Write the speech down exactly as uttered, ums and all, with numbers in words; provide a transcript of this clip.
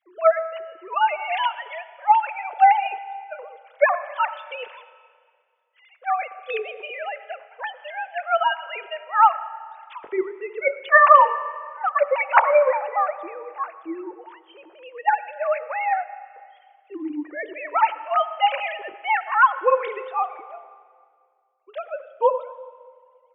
We're destroying it and you're throwing it away! Don't touch me! No, it's keeping me here like some prisoner who's never allowed to leave this room! We were thinking it's true! I can't go anywhere without you, without you watching me, without you knowing where! And we encourage me right, so I'll stay here in this damn house! What were you talking about? Was that a spook?